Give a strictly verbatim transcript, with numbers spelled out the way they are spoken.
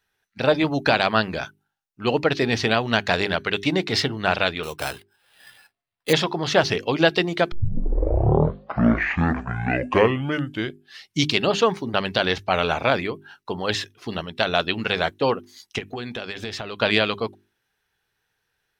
Radio Bucaramanga. Luego pertenecerá a una cadena, pero tiene que ser una radio local. ¿Eso cómo se hace? Hoy la técnica... localmente y que no son fundamentales para la radio, como es fundamental la de un redactor que cuenta desde esa localidad lo que